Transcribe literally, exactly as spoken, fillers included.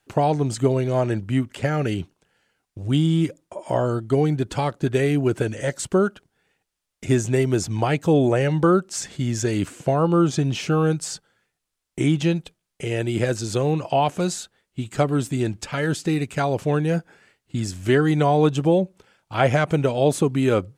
problems going on in Butte County. We are going to talk today with an expert. His name is Michael Lamberts. He's a farmer's insurance agent, and he has his own office. He covers the entire state of California. He's very knowledgeable. I happen to also be a